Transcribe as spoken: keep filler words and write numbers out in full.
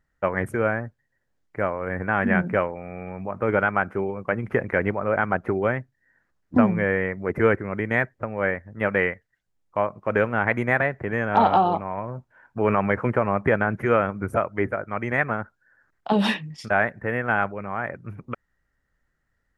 kiểu ngày xưa ấy, kiểu thế nào nhỉ, Ừ. kiểu bọn tôi còn ăn bàn chú, có những chuyện kiểu như bọn tôi ăn bàn chú ấy, Ừ. xong rồi buổi trưa chúng nó đi net, xong rồi nhiều để có có đứa là hay đi net ấy, thế nên Ờ. là bố Ờ. nó bố nó mới không cho nó tiền ăn trưa, vì sợ vì sợ nó đi net mà. Ờ. Đấy thế nên là bố nó lại